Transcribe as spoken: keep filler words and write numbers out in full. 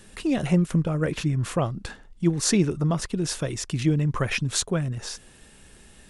Looking at him from directly in front, you will see that the muscular's face gives you an impression of squareness.